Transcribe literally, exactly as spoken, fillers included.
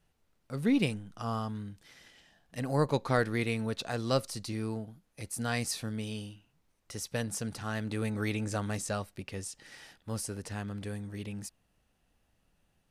A reading, um, an oracle card reading, which I love to do. It's nice for me to spend some time doing readings on myself because most of the time I'm doing readings